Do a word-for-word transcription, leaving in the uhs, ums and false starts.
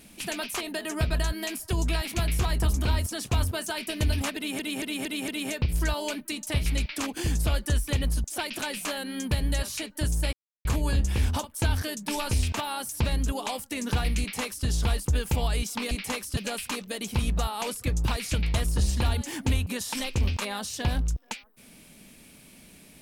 Schnell mal zehn Bälle Rapper, dann nennst du gleich mal zweitausenddreizehn. Spaß beiseite, nimm dann Hibbidi, Hiddy, Hiddy, Hiddy, Hiddy, Hip Flow und die Technik. Du solltest lernen zu Zeitreisen, denn der Shit ist echt cool. Hauptsache du hast Spaß, wenn du auf den Reim die Texte schreibst. Bevor ich mir die Texte das geb, werd ich lieber ausgepeitscht und esse Schleim. Mege Schneckenärsche.